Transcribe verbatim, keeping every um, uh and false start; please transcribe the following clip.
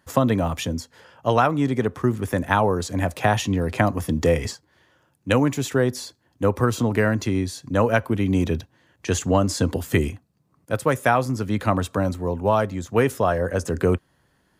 funding options, allowing you to get approved within hours and have cash in your account within days. No interest rates, no personal guarantees, no equity needed, just one simple fee. That's why thousands of e-commerce brands worldwide use Waveflyer as their go-to.